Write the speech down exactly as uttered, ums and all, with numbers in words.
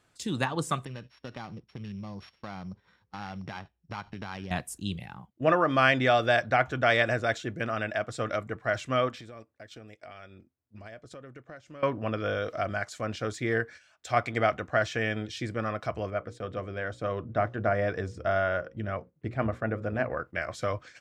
too. That was something that stuck out to me most from um, Di- Doctor Diet's email. Want to remind y'all that Doctor Diet has actually been on an episode of Depeche Mode. She's on, actually on, the, on my episode of Depeche Mode, one of the uh, Max Fun shows here, talking about depression. She's been on a couple of episodes over there. So Doctor Diet is, uh, you know, become a friend of the network now. So